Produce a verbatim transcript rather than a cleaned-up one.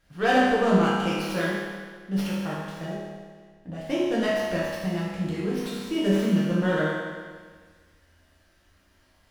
I've read up the Wilmot case, sir, Mister Parker said, and I think the next best thing I can do is to see the scene of the murder.